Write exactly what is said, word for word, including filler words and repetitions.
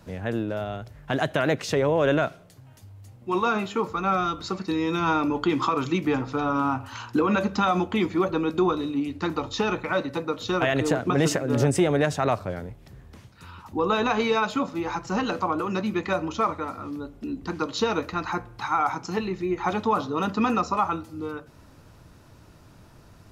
هل هل اثر عليك الشيء هو ولا لا؟ والله شوف، انا بصفتي اني انا مقيم خارج ليبيا، فلو انك انت مقيم في واحده من الدول اللي تقدر تشارك عادي، تقدر تشارك يعني ماليش الجنسيه ما لهاش علاقه يعني. والله لا، هي شوف هي حتسهل لك طبعا، لو ان ليبيا كانت مشاركه تقدر تشارك كانت حتسهل لي في حاجات واجده، وانا اتمنى صراحه